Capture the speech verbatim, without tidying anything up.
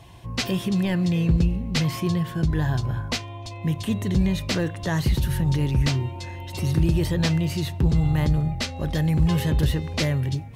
Έχει μια μνήμη με σύννεφα μπλάβα, με κίτρινες προεκτάσεις του φεγγαριού στις λίγες αναμνήσεις που μου μένουν όταν υμνούσα το Σεπτέμβρη